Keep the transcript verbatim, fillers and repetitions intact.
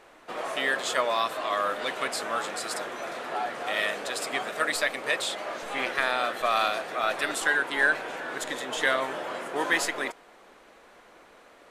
Here to show off our liquid submersion system. And just to give the thirty second pitch, we have uh, a demonstrator here which can show we're basically